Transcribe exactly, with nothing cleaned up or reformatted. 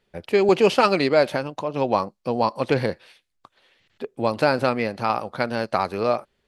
哎，对，我就上个礼拜才从 Costco 网呃网哦对对网站上面他我看他打折，